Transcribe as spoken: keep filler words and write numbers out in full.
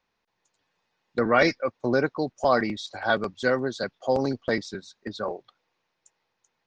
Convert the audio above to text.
The right of political parties to have observers at polling places is old.